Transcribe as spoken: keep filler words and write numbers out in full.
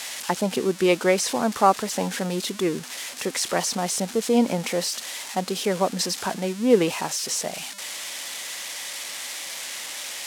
I think it would be a graceful and proper thing for me to do, to express my sympathy and interest, and to hear what Missus Putney really has to say.